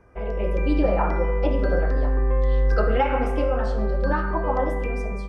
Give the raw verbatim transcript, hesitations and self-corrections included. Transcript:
riprese video e audio e di fotografia. Scoprirai come scrivere una sceneggiatura o come allestire un semplice